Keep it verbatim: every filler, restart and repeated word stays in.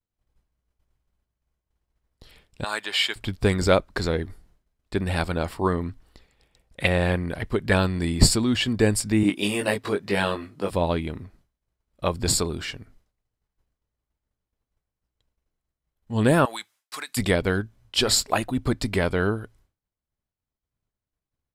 Now I just shifted things up because I didn't have enough room. And I put down the solution density and I put down the volume of the solution. Well, now we put it together just like we put together